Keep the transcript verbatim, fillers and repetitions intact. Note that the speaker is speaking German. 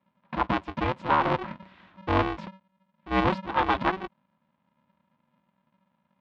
Kapazitätsladung. Und wir möchten einmal danken